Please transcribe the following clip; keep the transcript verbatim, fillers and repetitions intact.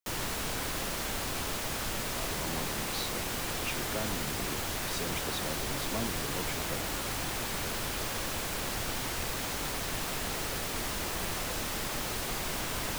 с швейками и всем, что связано с магией, в общем-то,